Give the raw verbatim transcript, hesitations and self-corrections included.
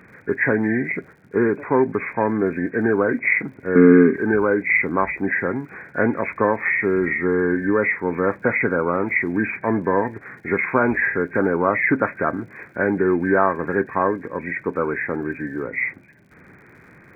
Chinese, uh, probes from uh, the N I H, uh, N I H Mars mission, and of course uh, the U S rover Perseverance with on board the French uh, camera SuperCam, and uh, we are very proud of this cooperation with the U S.